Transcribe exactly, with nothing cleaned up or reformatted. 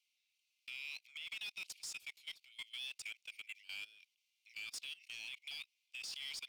Uh, maybe not that specific course, but we're really attempting a hundred mile milestone. Uh, like not this year's like